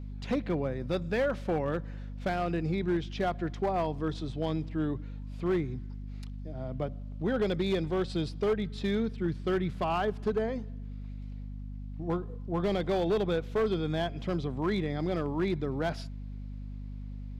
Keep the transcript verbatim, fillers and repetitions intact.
takeaway, the therefore found in Hebrews chapter twelve, verses one through three. Uh, but we're going to be in verses thirty-two through thirty-five today. We're, we're going to go a little bit further than that in terms of reading. I'm going to read the rest